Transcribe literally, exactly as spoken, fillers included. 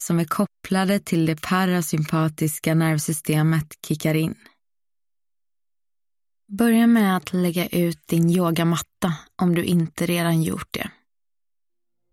som är kopplade till det parasympatiska nervsystemet kickar in. Börja med att lägga ut din yogamatta om du inte redan gjort det.